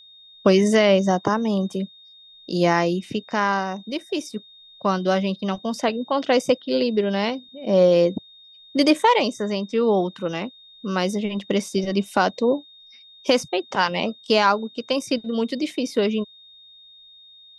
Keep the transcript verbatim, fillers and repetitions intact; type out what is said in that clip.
Pois é, exatamente. E aí fica difícil quando a gente não consegue encontrar esse equilíbrio, né? É, de diferenças entre o outro, né? Mas a gente precisa, de fato, respeitar, né? Que é algo que tem sido muito difícil hoje em